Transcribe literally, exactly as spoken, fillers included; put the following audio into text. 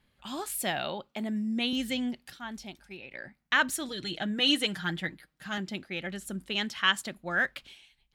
also an amazing content creator. Absolutely amazing content content creator. Does some fantastic work.